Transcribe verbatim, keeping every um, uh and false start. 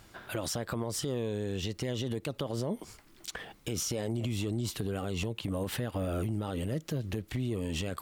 Alors ça a commencé, euh, j'étais âgé de quatorze ans. Et c'est un illusionniste de la région qui m'a offert euh, une marionnette. Depuis, euh, j'ai